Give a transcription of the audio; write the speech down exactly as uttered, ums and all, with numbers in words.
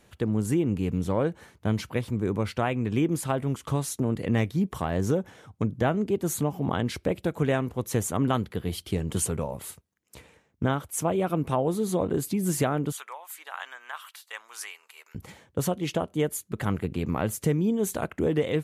der Museen geben soll. Dann sprechen wir über steigende Lebenshaltungskosten und Energiepreise. Und dann geht es noch um einen spektakulären Prozess am Landgericht hier in Düsseldorf. Nach zwei Jahren Pause soll es dieses Jahr in Düsseldorf wieder eine Nacht der Museen geben. Das hat die Stadt jetzt bekannt gegeben. Als Termin ist aktuell der elfte